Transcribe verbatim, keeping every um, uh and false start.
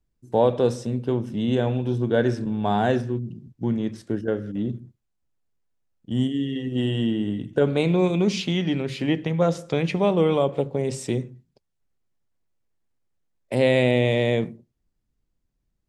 Foto assim que eu vi, é um dos lugares mais lu- bonitos que eu já vi. E também no, no Chile. No Chile tem bastante valor lá para conhecer. É,